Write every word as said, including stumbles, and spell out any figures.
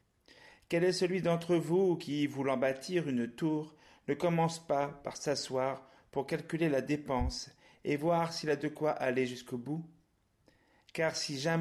Quel est celui d'entre vous qui, voulant bâtir une tour, ne commence pas par s'asseoir pour calculer la dépense et voir s'il a de quoi aller jusqu'au bout ? Car si jamais